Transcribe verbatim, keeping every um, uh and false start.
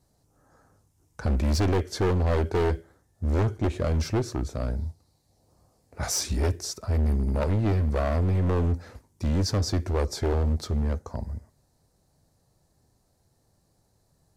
Kann diese Lektion heute wirklich ein Schlüssel sein? Lass jetzt eine neue Wahrnehmung dieser Situation zu mir kommen.